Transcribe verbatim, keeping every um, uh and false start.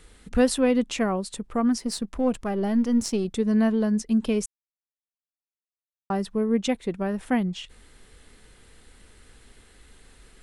He persuaded Charles to promise his support by land and sea to the Netherlands in case the allies were rejected by the French.